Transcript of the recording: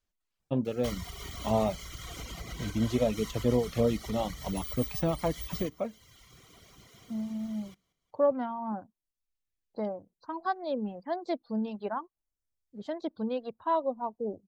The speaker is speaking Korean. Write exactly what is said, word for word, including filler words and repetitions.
사람들은 '아 민지가 이게 제대로 되어 있구나.' 아마 그렇게 생각할 하실걸? 음. 그러면 이제 상사님이 현지 분위기랑 이 현지 분위기 파악을 하고